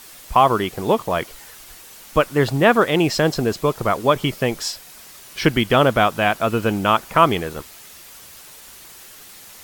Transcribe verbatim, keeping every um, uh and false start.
poverty can look like. But there's never any sense in this book about what he thinks should be done about that other than not communism.